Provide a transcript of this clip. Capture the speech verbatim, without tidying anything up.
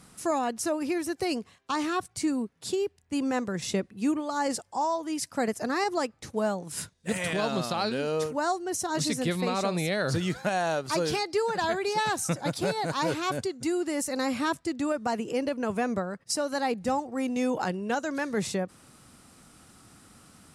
fraud. So here's the thing. I have to keep the membership, utilize all these credits, and I have like twelve. You have twelve massages? Dude. twelve massages and give facials. Them out on the air. So you have... So I can't do it. I already asked. I can't. I have to do this, and I have to do it by the end of November so that I don't renew another membership.